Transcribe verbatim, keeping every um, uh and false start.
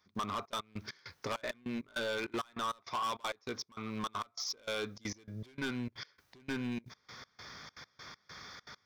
Man hat dann drei M Liner verarbeitet, man, man hat äh, diese dünnen, dünnen